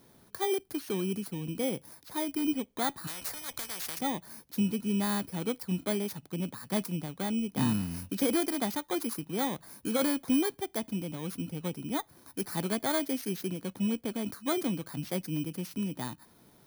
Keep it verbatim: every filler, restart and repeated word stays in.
칼립투스 오일이 좋은데 살균 효과, 방충 효과가 있어서 진드기나 벼룩, 종벌레 접근을 막아준다고 합니다. 음. 이 재료들을 다 섞어주시고요. 이거를 국물팩 같은 데 넣으시면 되거든요. 이 가루가 떨어질 수 있으니까 국물팩 한 두 번 정도 감싸주는 게 좋습니다.